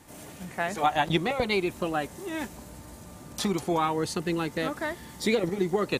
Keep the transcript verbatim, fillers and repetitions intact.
Okay. So I, I, you marinate it for like yeah, two to four hours, something like that. Okay. So you got to really work it.